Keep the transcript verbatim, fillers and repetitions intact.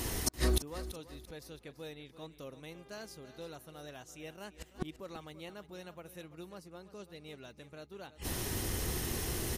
Chubascos dispersos que pueden ir con tormentas, sobre todo en la zona de la sierra, y por la mañana pueden aparecer brumas y bancos de niebla. Temperatura